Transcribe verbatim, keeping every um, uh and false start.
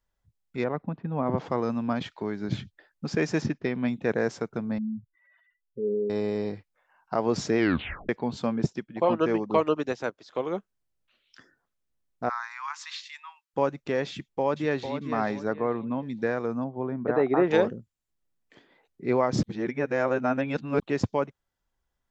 E ela continuava falando mais coisas. Não sei se esse tema interessa também é, a você, que consome esse tipo de Qual o nome, qual o conteúdo. nome dessa psicóloga? Ah, eu assisti num podcast Pode Agir Mais. Agora o nome dela eu não vou É lembrar da igreja, é? agora. Eu acho que a dela é na linha do que esse podcast